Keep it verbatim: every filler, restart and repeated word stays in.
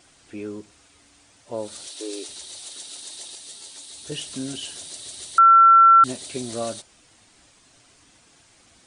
view of the pistons, connecting rod,